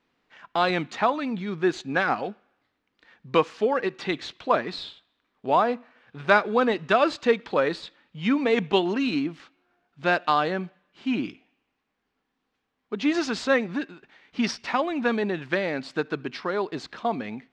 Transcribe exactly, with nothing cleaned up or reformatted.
I am telling you this now, before it takes place. Why? That when it does take place, you may believe that I am He. What Jesus is saying, he's telling them in advance that the betrayal is coming